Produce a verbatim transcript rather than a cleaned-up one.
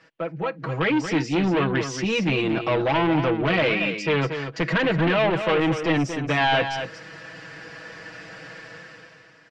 but what graces you were receiving along the way to, to kind of know, for instance, that